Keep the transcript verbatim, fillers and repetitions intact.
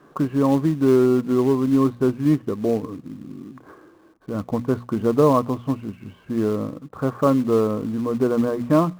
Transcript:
que j'ai envie de, de revenir aux États-Unis. Bon, c'est un contexte que j'adore. Attention, je, je suis euh, très fan de, du modèle américain.